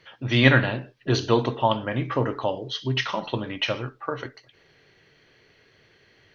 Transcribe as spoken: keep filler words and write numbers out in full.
The Internet is built upon many protocols which complement each other perfectly.